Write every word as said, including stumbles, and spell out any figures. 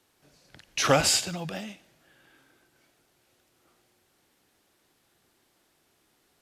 Trust and obey.